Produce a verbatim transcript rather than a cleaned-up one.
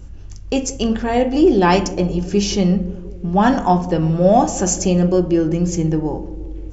It's incredibly light and efficient, one of the more sustainable buildings in the world.